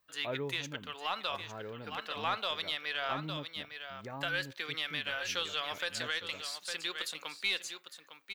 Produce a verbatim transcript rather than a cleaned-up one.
tieši pret Orlando. Pret Orlando viņiem ir, viņiem ir, tā respektīvi viņiem ir šo zonu offensive ratings simt divpadsmit komats pieci.